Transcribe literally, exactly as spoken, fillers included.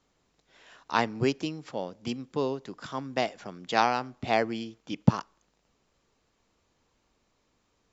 I'm waiting for Dimple to come back from Jalan Pari Dedap